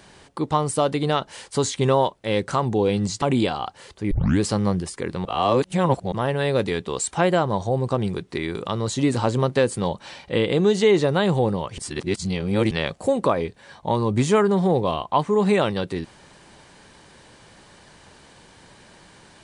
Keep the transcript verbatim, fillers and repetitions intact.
パンサー的な組織の、えー、幹部を演じたリアーという女優さんなんですけれども、あうちの前の映画で言うとスパイダーマンホームカミングっていうあのシリーズ始まったやつの、えー、エムジェー じゃない方の筆でですね、よりね、今回あのビジュアルの方がアフロヘアになって